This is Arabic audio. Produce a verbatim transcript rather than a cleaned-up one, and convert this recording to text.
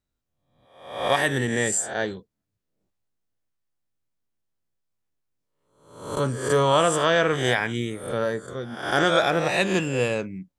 واحد من الناس، ايوه. كنت وانا صغير يعني، آه، انا ب- انا بحب ال-